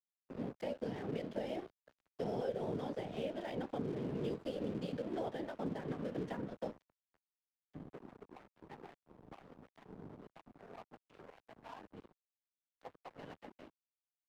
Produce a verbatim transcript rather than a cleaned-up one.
cái cửa hàng miễn thuế á. Trời ơi, đồ nó rẻ, với lại nó còn nhiều khi mình đi đúng đợt ấy, nó còn giảm năm mươi phần trăm nữa cơ.